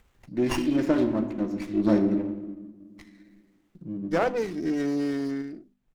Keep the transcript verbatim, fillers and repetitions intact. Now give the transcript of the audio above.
Değişik bir mesaj mı vermek lazım şimdi uzaylılara? Hmm. Yani e,